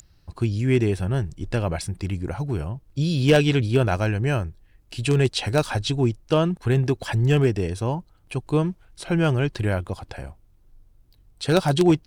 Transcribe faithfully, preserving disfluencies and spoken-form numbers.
그 이유에 대해서는 이따가 말씀드리기로 하고요. 이 이야기를 이어나가려면 기존에 제가 가지고 있던 브랜드 관념에 대해서 조금 설명을 드려야 할 것 같아요. 제가 가지고